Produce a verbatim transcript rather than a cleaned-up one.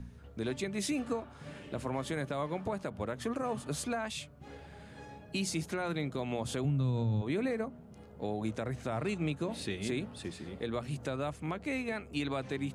del ochenta y cinco. La formación estaba compuesta por Axl Rose, Slash, Izzy Stradlin como segundo violero o guitarrista rítmico, sí, ¿sí? Sí, sí. El bajista Duff McKagan y el baterista